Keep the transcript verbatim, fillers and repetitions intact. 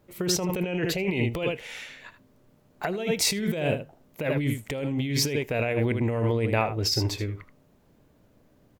for something entertaining. But I like too that that we've done music that I would normally not listen to.